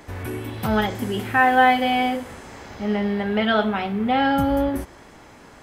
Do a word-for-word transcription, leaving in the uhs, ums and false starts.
I want it to be highlighted. And then in the middle of my nose.